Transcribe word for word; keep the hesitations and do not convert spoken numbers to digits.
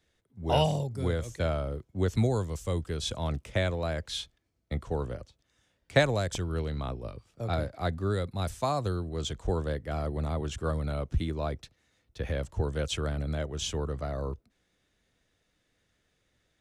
with, oh, good. with, okay. uh, with more of a focus on Cadillacs and Corvettes. Cadillacs are really my love. Okay. I, I grew up, my father was a Corvette guy when I was growing up. He liked to have Corvettes around, and that was sort of our